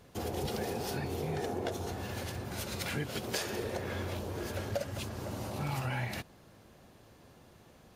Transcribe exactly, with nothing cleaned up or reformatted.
Where is it here? Crypt. Alright.